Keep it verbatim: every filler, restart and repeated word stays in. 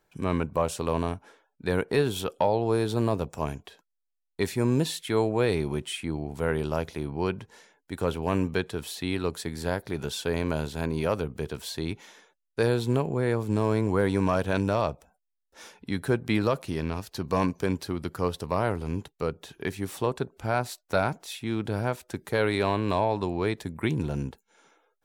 murmured Barcelona. "There is always another point. If you missed your way, which you very likely would, because one bit of sea looks exactly the same as any other bit of sea, there's no way of knowing where you might end up. You could be lucky enough to bump into the coast of Ireland, but if you floated past that, you'd have to carry on all the way to Greenland.